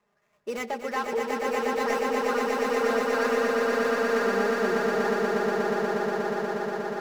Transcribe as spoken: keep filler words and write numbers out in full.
Irattapuzha